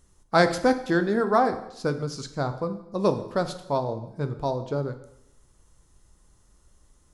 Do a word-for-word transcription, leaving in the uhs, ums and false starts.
"I expect you're near right," said Missus Kaplan, a little crestfallen and apologetic.